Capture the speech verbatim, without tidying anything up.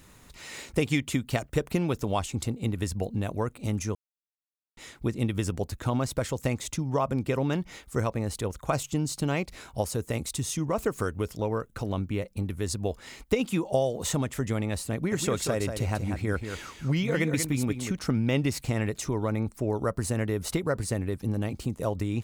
Thank you to Kat Pipkin with the Washington Indivisible Network and Julie with Indivisible Tacoma. Special thanks to Robin Gittleman for helping us deal with questions tonight. Also thanks to Sue Rutherford with Lower Columbia Indivisible. Thank you all so much for joining us tonight. We are, we so, are excited so excited to have, to you, have here. you here. We, we are, are going to be speaking, speaking with two with tremendous candidates who are running for representative, state representative in the nineteenth L D.